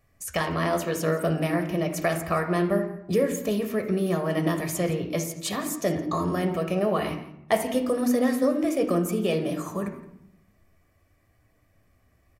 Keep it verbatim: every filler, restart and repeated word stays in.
SkyMiles Reserve American Express card member, your favorite meal in another city is just an online booking away. Así que conocerás dónde se consigue el mejor